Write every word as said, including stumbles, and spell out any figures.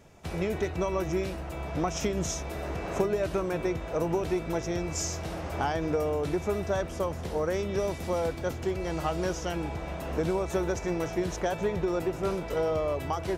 New technology, machines, fully automatic, robotic machines, and uh, different types of uh, range of uh, testing and harness and universal testing machines catering to the different uh, market